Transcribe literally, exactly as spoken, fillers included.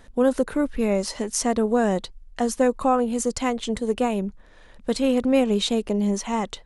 One of the croupiers had said a word, as though calling his attention to the game, but he had merely shaken his head.